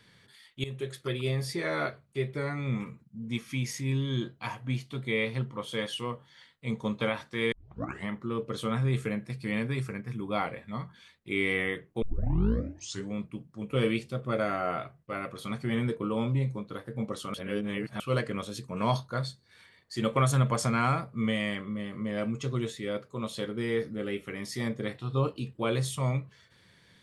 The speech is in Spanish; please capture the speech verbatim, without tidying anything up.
Y en tu experiencia, ¿qué tan difícil has visto que es el proceso? Encontraste, por ejemplo, personas de diferentes que vienen de diferentes lugares, ¿no? Eh, según tu punto de vista, para, para personas que vienen de Colombia, encontraste con personas de Venezuela que no sé si conozcas. Si no conoces, no pasa nada. Me, me- me da mucha curiosidad conocer de, de la diferencia entre estos dos y cuáles son